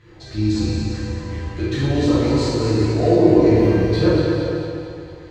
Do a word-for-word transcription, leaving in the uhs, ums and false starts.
Easy. The tools are insulated all the way from the tip